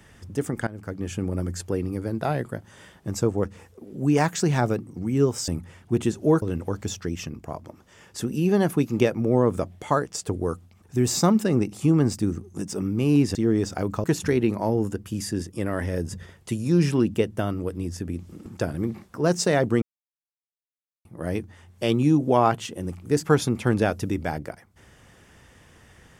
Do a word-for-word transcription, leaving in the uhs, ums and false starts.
different kind of cognition when I'm explaining a Venn diagram and so forth. We actually have a real thing, which is or- an orchestration problem. So even if we can get more of the parts to work, there's something that humans do that's amazing, serious, I would call orchestrating all of the pieces in our heads to usually get done what needs to be done. I mean, let's say I bring right? And you watch and the, this person turns out to be a bad guy.